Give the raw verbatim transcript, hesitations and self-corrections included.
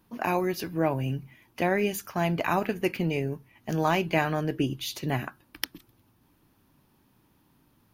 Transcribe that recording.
Twelve hours of rowing, Darius climbed out of the canoe and lied down on the beach to nap.